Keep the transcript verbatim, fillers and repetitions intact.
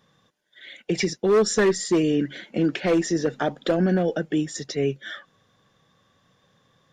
It is also seen in cases of abdominal obesity.